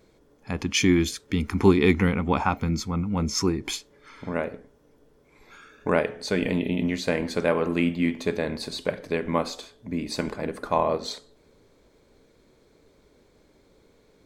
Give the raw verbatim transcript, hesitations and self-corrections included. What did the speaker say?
I had to choose being completely ignorant of what happens when one sleeps. Right. Right. So, and you're saying, so that would lead you to then suspect there must be some kind of cause.